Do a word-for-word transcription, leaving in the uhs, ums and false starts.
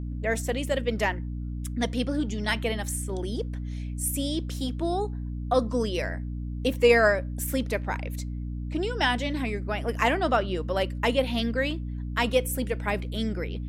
there are studies that have been done that people who do not get enough sleep see people uglier if they're sleep deprived. Can you imagine how you're going, like, I don't know about you, but like I get hangry, I get sleep deprived angry.